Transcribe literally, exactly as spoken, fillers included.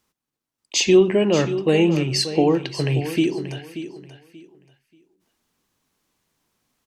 Children are playing a sport on a field.